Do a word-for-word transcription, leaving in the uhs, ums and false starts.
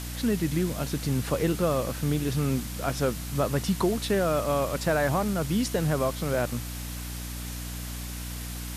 sådan et dit liv? Altså dine forældre og familie, sådan, altså, var, var de gode til at, at, at tage dig i hånden og vise den her voksenverden?